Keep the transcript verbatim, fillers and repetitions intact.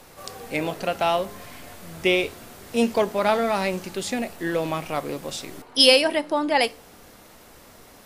Hemos tratado de incorporarlo a las instituciones lo más rápido posible. ¿Y ellos responden a la